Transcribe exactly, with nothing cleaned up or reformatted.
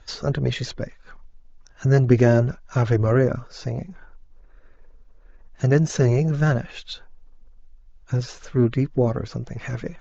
unto me she spake, and then began Ave Maria singing, and in singing vanished, as through deep water something heavy.